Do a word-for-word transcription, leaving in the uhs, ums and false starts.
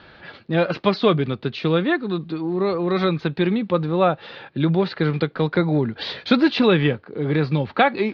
способен этот человек. Уроженца Перми подвела любовь, скажем так, к алкоголю. Что за человек, Грязнов? Как,